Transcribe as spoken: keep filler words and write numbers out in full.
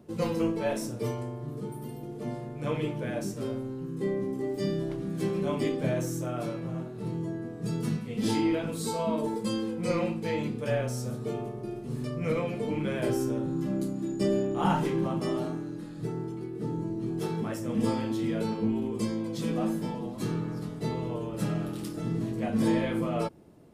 Não tropeça, não me impeça, não me peça. Quem gira no sol não tem pressa, não começa a reclamar. Mas não ande a noite lá fora, que a treva